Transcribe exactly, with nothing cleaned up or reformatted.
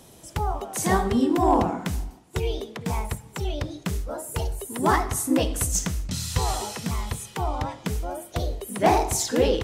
Sports. Tell me more. three plus three equals six. What's next? four plus four equals eight. That's great.